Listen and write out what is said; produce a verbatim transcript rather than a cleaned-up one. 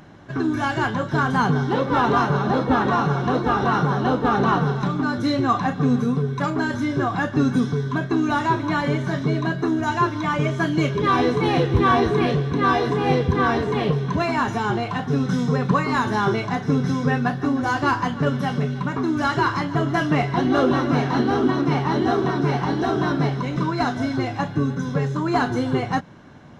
တူလာကလောက်ကလာလာလောက်ကလာလာလောက်ကလာလာလောက်ကလာလာလောက်ကလာလာကျောင်းသားချင်းတော့အတူတူကျောင်းသားချင်းတော့အတူတူမတူလာကပညာရေးစနစ်မတူလာကပညာရေးစနစ်ပညာရေးစနစ်ပညာရေးစနစ်ပညာရေးစနစ်ပညာရေးစနစ်ဘွဲရတာလဲအတူတူပဲဘွဲရတာလဲအတူတူပဲမတူလာကအလုံးလက်မဲ့မတူလာကအလုံးလက်မဲ့အလုံးလက်မဲ့အလုံးလက်မဲ့အလုံးလက်မဲ့အလုံးလက်မဲ့ငိုးရချင်းလဲအတူတူပဲဆိုးရချင်းလဲ